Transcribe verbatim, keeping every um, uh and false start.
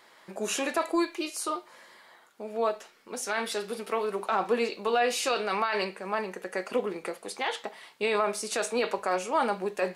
кушали такую пиццу. Вот, мы с вами сейчас будем пробовать друг. А, были, была еще одна маленькая, маленькая такая кругленькая вкусняшка. Я ее вам сейчас не покажу, она будет